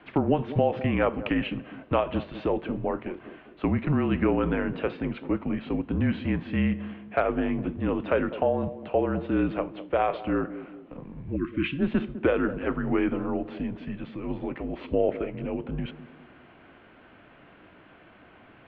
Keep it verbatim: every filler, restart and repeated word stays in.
It's for one small skiing application, not just to sell to a market. So we can really go in there and test things quickly. So with the new C N C having the, you know, the tighter tol tolerances, how it's faster, um, more efficient, it's just better in every way than our old C N C. Just it was like a little small thing, you know, with the new.